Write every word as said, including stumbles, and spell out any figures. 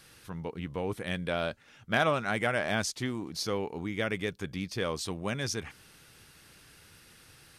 from bo- you both. And uh, Madeline, I got to ask too, so we got to get the details. So when is it?